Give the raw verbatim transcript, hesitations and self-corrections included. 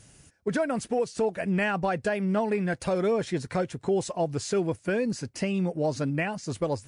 We're joined on Sports Talk now by Dame Nolene Taurua. She is the coach, of course, of the Silver Ferns. The team was announced, as well as